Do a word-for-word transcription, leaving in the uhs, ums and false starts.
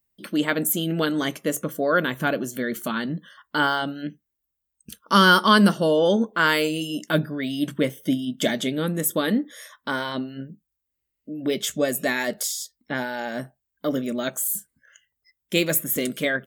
we haven't seen one like this before, and I thought it was very fun. Um, uh, on the whole, I agreed with the judging on this one, um, which was that uh, Olivia Lux gave us the same character